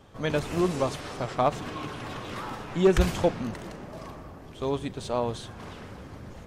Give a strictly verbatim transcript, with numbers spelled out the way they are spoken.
Wenn das irgendwas verschafft. Hier sind Truppen. So sieht es aus.